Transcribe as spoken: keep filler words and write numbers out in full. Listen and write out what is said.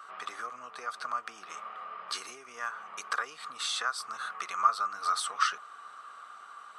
перевернутые автомобили, деревья и троих несчастных, перемазанных засохшей